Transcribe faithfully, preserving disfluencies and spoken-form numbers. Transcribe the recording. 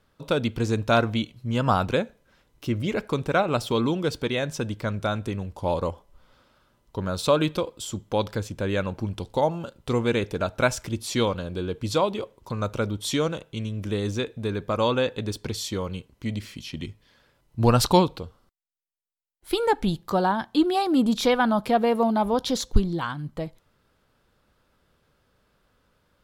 di presentarvi mia madre, che vi racconterà la sua lunga esperienza di cantante in un coro. Come al solito, su podcast italiano punto com troverete la trascrizione dell'episodio con la traduzione in inglese delle parole ed espressioni più difficili. Buon ascolto! Fin da piccola i miei mi dicevano che avevo una voce squillante.